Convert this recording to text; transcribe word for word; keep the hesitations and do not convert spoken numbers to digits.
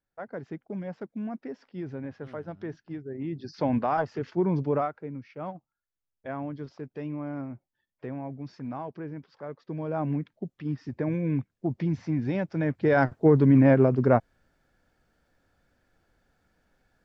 Ah, cara, isso aí começa com uma pesquisa, né? Você uhum. faz uma pesquisa aí de sondagem, você fura uns buracos aí no chão, é onde você tem uma... tem um, algum sinal. Por exemplo, os caras costumam olhar muito cupim. Se tem um cupim cinzento, né, porque é a cor do minério lá do grafite,